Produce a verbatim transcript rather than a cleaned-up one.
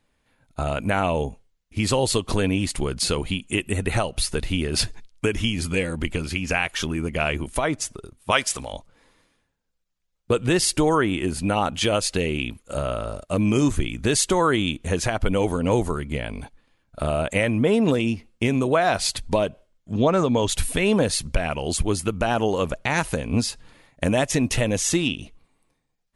Uh, now, he's also Clint Eastwood, so he it, it helps that he is that he's there because he's actually the guy who fights the, fights them all. But this story is not just a uh, a movie. This story has happened over and over again, uh, and mainly in the West. But one of the most famous battles was the Battle of Athens, and that's in Tennessee.